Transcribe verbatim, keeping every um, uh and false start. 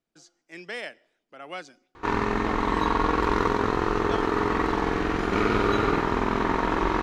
was in bed, but I wasn't.